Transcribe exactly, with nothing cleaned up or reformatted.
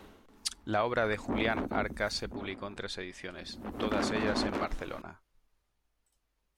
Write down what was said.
La obra de Julián Arcas se publicó en tres ediciones, todas ellas en Barcelona.